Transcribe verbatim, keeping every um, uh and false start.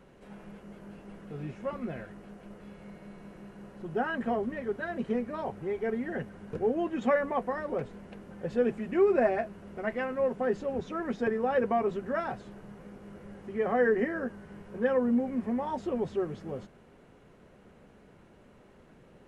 Because he's from there. So Don calls me. I go, Don, he can't go. He ain't got a urine. Well, we'll just hire him off our list. I said, if you do that, then I got to notify civil service that he lied about his address to get hired here, and that'll remove him from all civil service lists.